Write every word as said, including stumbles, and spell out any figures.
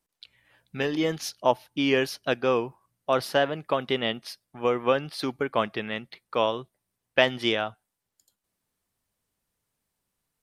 Millions of years ago, our seven continents were one supercontinent called Pangaea.